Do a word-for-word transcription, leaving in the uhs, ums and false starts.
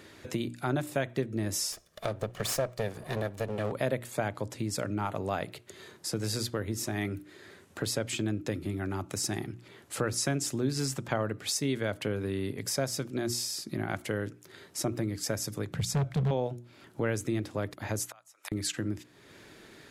The ineffectiveness of the perceptive and of the noetic faculties are not alike. So this is where he's saying perception and thinking are not the same. For a sense loses the power to perceive after the excessiveness, you know, after something excessively perceptible, whereas the intellect has thought something extremely